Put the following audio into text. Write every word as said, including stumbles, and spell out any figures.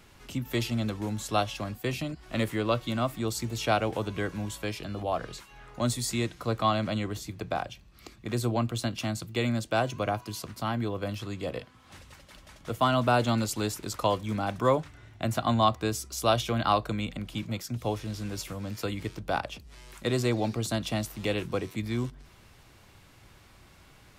Keep fishing in the room slash join fishing, and if you're lucky enough, you'll see the shadow of the dirt moose fish in the waters. Once you see it, click on him and you'll receive the badge. It is a one percent chance of getting this badge, but after some time, you'll eventually get it. The final badge on this list is called You Mad Bro, and to unlock this, slash join alchemy and keep mixing potions in this room until you get the badge. It is a one percent chance to get it, but if you do,